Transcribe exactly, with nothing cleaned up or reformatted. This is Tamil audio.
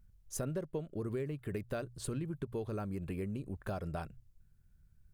சந்தர்ப்பம் ஒருவேளை கிடைத்தால் சொல்லிவிட்டுப் போகலாம் என்று எண்ணி உட்கார்ந்தான்.